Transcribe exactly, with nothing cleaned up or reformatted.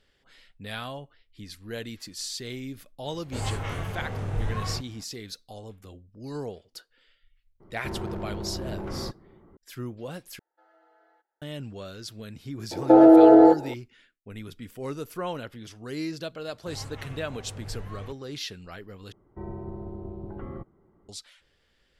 Now he's ready to save all of Egypt. In fact, you're going to see he saves all of the world. That's what the Bible says. Through what? Through the plan was when he was the only one found worthy, when he was before the throne, after he was raised up out of that place of the condemned, which speaks of Revelation, right? Revelation.